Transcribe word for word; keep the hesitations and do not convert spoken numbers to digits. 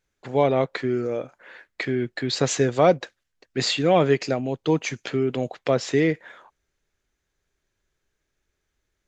voilà, que, euh, que, que ça s'évade. Mais sinon, avec la moto, tu peux donc passer.